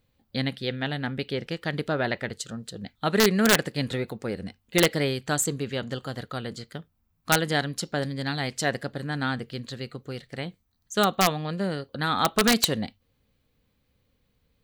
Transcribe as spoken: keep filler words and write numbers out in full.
எனக்கு என் மேலே நம்பிக்கை இருக்கு, கண்டிப்பாக வேலை கிடைச்சிரும்னு சொன்னேன். அப்புறம் இன்னொரு இடத்துக்கு இன்டர்வியூக்கு போயிருந்தேன், கீழக்கரை தாசிம் பிவி அப்துல் காதர் காலேஜுக்கு. காலேஜ் ஆரம்பித்து பதினஞ்சு நாள் ஆயிடுச்சு. அதுக்கப்புறம் தான் நான் அதுக்கு இன்டர்வியூக்கு போயிருக்கிறேன். ஸோ அப்போ அவங்க வந்து நான் அப்போவே சொன்னேன்,